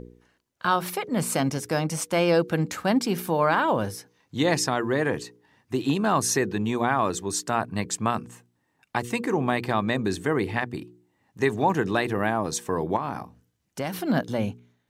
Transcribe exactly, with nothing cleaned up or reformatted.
Our fitness centre's going to stay open twenty-four hours. Yes, I read it. The email said the new hours will start next month. I think it'll make our members very happy. They've wanted later hours for a while. Definitely.